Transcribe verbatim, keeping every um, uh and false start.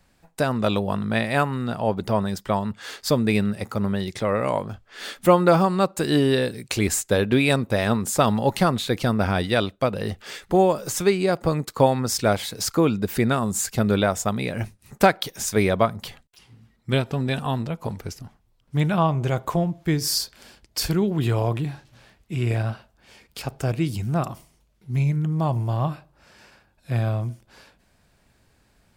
enda lån med en avbetalningsplan som din ekonomi klarar av. För om du har hamnat i klister, du är inte ensam och kanske kan det här hjälpa dig. På svea punkt com slash skuldfinans kan du läsa mer. Tack Sveabank. Berätta om din andra kompis då. Min andra kompis tror jag är Katarina. Min mamma eh,